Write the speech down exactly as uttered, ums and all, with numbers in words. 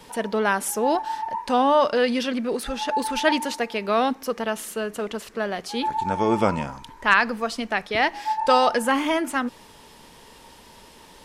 do lasu, to jeżeli by usłysza, usłyszeli coś takiego, co teraz cały czas w tle leci. Takie nawoływania. Tak, właśnie takie, to zachęcam